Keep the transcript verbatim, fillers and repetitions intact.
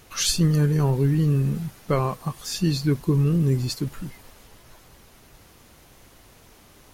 L'arche signalée en ruine par Arcisse de Caumont n'existe plus.